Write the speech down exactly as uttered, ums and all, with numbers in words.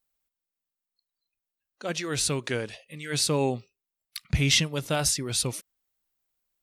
God, you are so good, and you are so patient with us. You are so